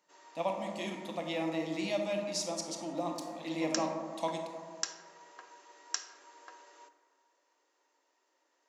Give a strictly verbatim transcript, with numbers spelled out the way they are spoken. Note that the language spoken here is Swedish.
Det har varit mycket utåtagerande elever i svenska skolan. Eleverna har tagit